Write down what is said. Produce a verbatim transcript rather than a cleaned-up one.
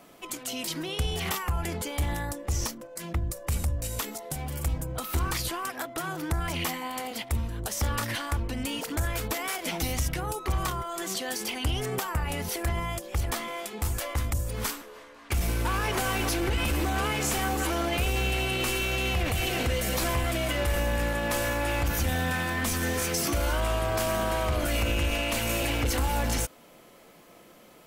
To teach me how to dance, a foxtrot above my head, a sock hop beneath my bed, a disco ball is just hanging by a thread. I'd like to make myself believe this planet Earth turns slowly. It's hard to